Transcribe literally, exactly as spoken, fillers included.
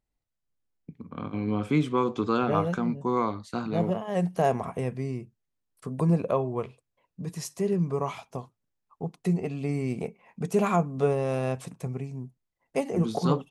آه، ما فيش برضه، ضيع لا كام لا كرة سهلة لا أوي. بقى انت مع يا بيه، في الجون الاول بتستلم براحتك وبتنقل ليه، بتلعب آه، في التمرين، انقل الكرة بالظبط.